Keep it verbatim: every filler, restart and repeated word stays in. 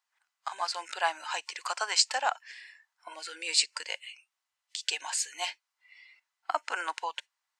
Amazon プライム入ってる方でしたら Amazon Music で聴けますね。Apple のポー